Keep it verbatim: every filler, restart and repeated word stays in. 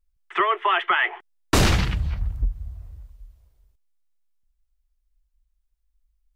Throwing flashbang.